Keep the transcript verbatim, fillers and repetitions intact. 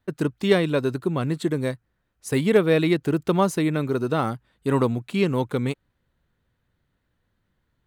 திருப்தியா இல்லாததுக்கு மன்னிச்சிடுங்க. செய்யற வேலைய திருத்தமா செய்யணுங்கறது தான் என்னோட முக்கிய நோக்கமே.